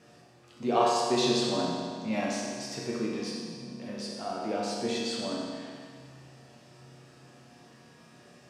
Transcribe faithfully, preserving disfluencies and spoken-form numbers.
The auspicious one, yes, it's typically just as uh, the auspicious one.